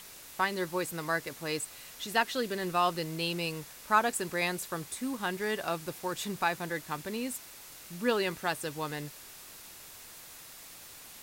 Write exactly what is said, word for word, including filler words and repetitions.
find their voice in the marketplace. She's actually been involved in naming products and brands from two hundred of the Fortune five hundred companies. Really impressive woman.